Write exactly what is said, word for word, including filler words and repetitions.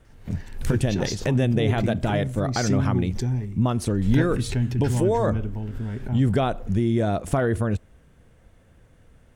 for ten days, and then they have that diet for I don't know how many day. months or years before you've got the uh, fiery furnace.